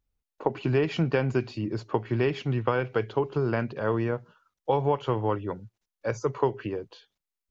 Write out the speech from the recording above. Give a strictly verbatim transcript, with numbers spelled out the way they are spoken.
Population density is population divided by total land area or water volume, as appropriate.